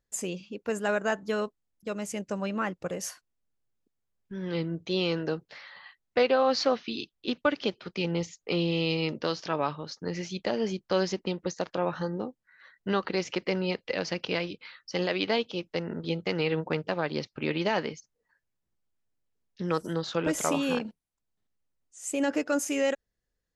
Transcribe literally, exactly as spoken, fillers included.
Sí, y pues la verdad yo, yo me siento muy mal por eso. Mm, entiendo. Pero, Sofi, ¿y por qué tú tienes eh, dos trabajos? ¿Necesitas así todo ese tiempo estar trabajando? ¿No crees que tenía, te- o sea, que hay, o sea, en la vida hay que también tener en cuenta varias prioridades, no, no solo Pues trabajar? sí, sino que considero